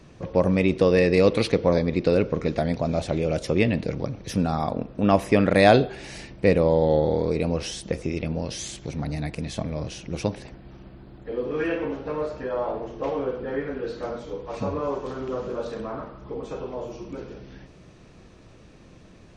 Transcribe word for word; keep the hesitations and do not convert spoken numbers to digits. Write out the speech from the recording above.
por mérito de, de otros que por demérito de él, porque él también cuando ha salido lo ha hecho bien. Entonces, bueno, es una, una opción real, pero iremos decidiremos pues mañana quiénes son los, los once. El otro día comentabas que a Gustavo le venía bien el descanso. ¿Has hablado con él durante la semana? ¿Cómo se ha tomado su suplencia?